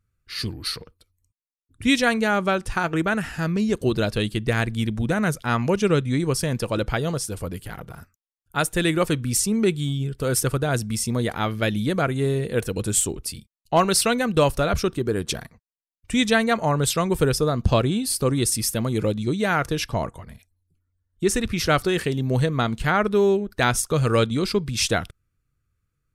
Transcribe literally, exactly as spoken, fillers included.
شروع شد. توی جنگ اول تقریباً همه قدرتایی که درگیر بودن از امواج رادیویی واسه انتقال پیام استفاده کردن. از تلگراف بیسیم بگیر تا استفاده از بیسیمای اولیه برای ارتباط صوتی. آرمسترانگ هم داوطلب شد که بره جنگ. توی جنگ هم آرمسترانگو فرستادن پاریس تا روی سیستمای رادیویی ارتش کار کنه. یه سری پیشرفت‌های خیلی مهمم کرد و دستگاه رادیوشو بیشتر